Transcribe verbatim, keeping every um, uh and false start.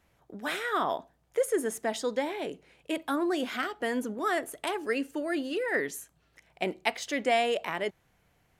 Wow, this is a special day. It only happens once every four years. An extra day added